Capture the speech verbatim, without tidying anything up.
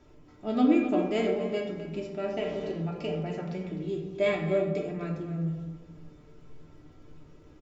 Oh, normally from there they walk there to Bugis Plus, then I go to the market and buy something to eat. Then I go and take M R T home.